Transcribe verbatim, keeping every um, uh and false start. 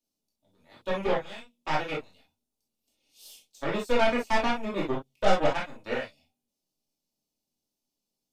어떤 경우에 빠르겠느냐. 전립선 암의 사망률이 높다고 하는데